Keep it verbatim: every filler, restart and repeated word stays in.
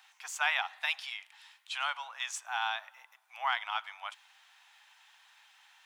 Kaseya, thank you. Chernobyl is, uh, Morag and I have been watching.